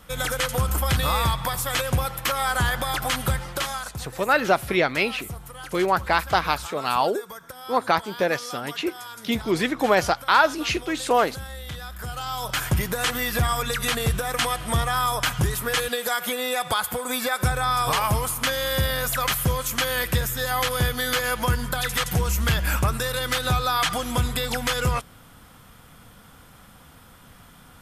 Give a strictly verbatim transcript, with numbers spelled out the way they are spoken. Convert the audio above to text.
Se eu for analisar friamente, foi uma carta racional, uma carta interessante, que inclusive começa as instituições.